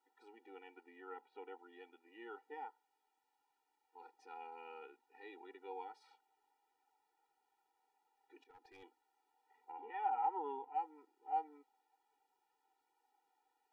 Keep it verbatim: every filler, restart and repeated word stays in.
because we do an end of the year episode every end of the year. Yeah. But, uh, hey, way to go, us. Good job, team. Um, yeah, I'm a little, I'm, I'm,